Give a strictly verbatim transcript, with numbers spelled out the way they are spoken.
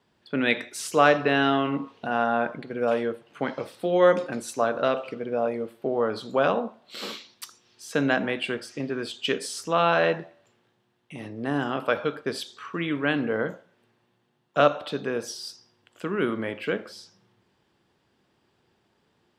So I'm going to make slide down, uh, give it a value of zero point zero four, and slide up, give it a value of four as well. Send that matrix into this J I T slide, and now if I hook this pre-render up to this through matrix,